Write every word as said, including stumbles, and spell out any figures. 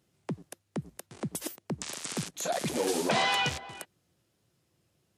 Techno rock.